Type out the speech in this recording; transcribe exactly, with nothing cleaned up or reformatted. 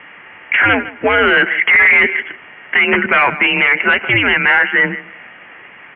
kind of one of the scariest things about being there, because I can't even imagine